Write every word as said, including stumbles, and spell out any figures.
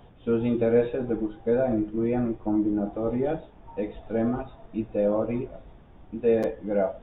Sus intereses de búsqueda incluyen combinatorias extremas y teoría de grafos.